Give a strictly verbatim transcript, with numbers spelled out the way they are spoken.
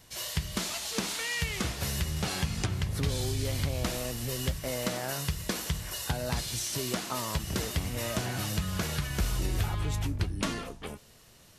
Throw your hands in the air. I like to see your armpit hair.